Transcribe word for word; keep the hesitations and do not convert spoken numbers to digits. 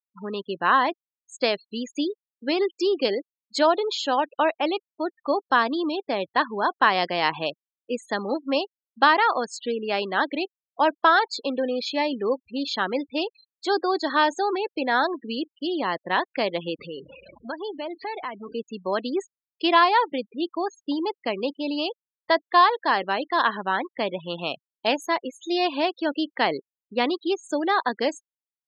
होने के बाद Steph VC, will टीगल, Jordan short और एलेक फुट को पानी में तैरता हुआ पाया गया है। इस समूह में बारह ऑस्ट्रेलियाई नागरिक और पांच इंडोनेशियाई लोग भी शामिल थे जो दो जहाजों में पिनांग द्वीप की यात्रा कर रहे थे। वहीं वेलफेयर एडवोकेसी बॉडीज किराया वृद्धि को सीमित करने के लिए तत्काल कार्रवाई का आह्वान कर रहे हैं। ऐसा इसलिए है क्योंकि कल यानी कि सोलह अगस्त